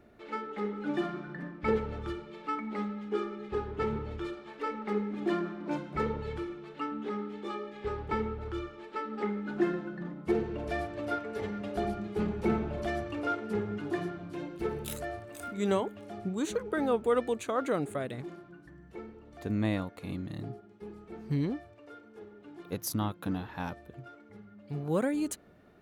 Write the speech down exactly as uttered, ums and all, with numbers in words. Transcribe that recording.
You know, we should bring a portable charger on Friday. The mail came in. Hmm? It's not gonna happen. What are you t-